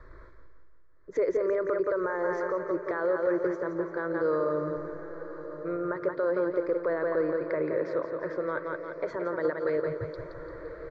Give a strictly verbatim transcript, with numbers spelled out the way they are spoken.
se, se mira un poquito más complicado porque están buscando más que todo gente que pueda codificar y eso, eso no, esa no me la puedo.